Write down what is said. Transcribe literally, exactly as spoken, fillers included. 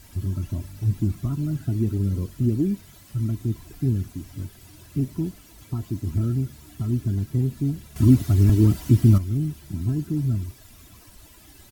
És un ressò on qui us parla, Javier Olero, i avui amb aquests un artista. Echo, Patsy O'Hearn, Talita McKenzie, Luis Paniagua i finalment Michael Knight.